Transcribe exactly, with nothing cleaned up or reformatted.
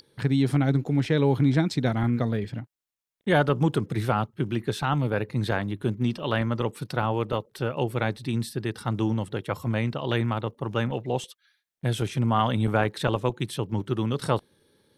die je vanuit een commerciële organisatie daaraan kan leveren. Ja, dat moet een privaat-publieke samenwerking zijn. Je kunt niet alleen maar erop vertrouwen dat uh, overheidsdiensten dit gaan doen of dat jouw gemeente alleen maar dat probleem oplost. Hè, zoals je normaal in je wijk zelf ook iets zult moeten doen. Dat geldt